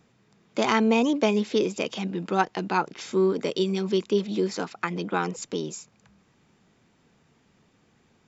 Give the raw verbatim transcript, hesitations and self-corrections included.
there are many benefits that can be brought about through the innovative use of underground space